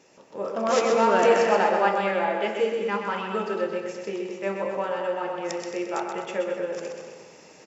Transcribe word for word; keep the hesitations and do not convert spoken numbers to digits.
What, what you work this for like one year, right? That's it, enough money, go to the next place, then work for another one year, save up, then travel to the next.